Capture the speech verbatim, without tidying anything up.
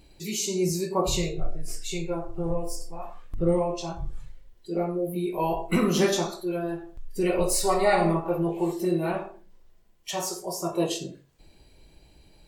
Oczywiście niezwykła księga, to jest księga proroctwa, prorocza, która mówi o rzeczach, które, które odsłaniają nam pewną kurtynę czasów ostatecznych.